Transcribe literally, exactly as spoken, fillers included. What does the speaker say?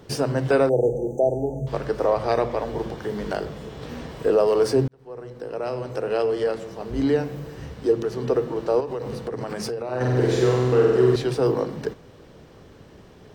Esa meta era de reclutarlo para que trabajara para un grupo criminal. El adolescente fue reintegrado, entregado ya a su familia, y el presunto reclutador, bueno, pues permanecerá en prisión preventiva oficiosa durante